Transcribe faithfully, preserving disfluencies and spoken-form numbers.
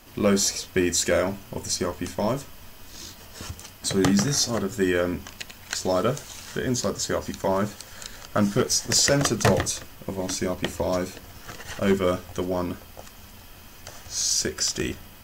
low speed scale of the C R P five. So we use this side of the um, slider, put it inside the C R P five, and put the centre dot of our C R P five over the one sixty